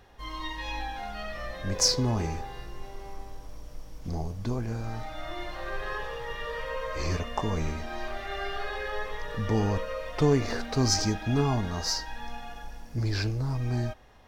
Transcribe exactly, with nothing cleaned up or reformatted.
міцної, мов доля гіркої, бо той, хто з'єднав нас, між нами